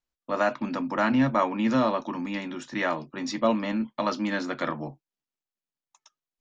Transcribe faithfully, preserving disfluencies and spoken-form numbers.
L'edat contemporània va unida a l'economia industrial, principalment a les mines de carbó.